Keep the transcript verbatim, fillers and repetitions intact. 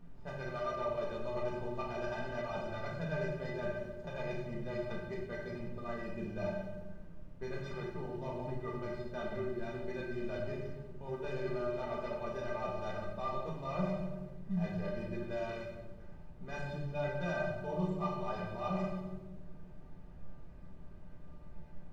Belə çıxır ki, onlar onu görmək istəmir, yəni belə deyirlər ki, orada ermənilər Azərbaycan ərazilərini dağıtırlar, əcəbidirlər, məscidlərdə dolu saxlayırlar,